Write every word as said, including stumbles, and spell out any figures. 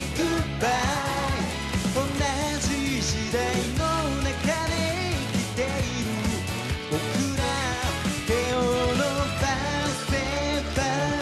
Goodbye 同じ時代の中で生きている僕ら手を伸ば